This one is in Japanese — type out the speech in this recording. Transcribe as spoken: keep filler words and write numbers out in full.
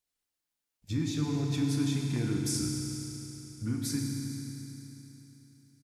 重症の中枢神経ループスループス